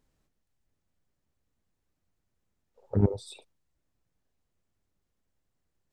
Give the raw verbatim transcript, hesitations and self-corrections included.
ميسي.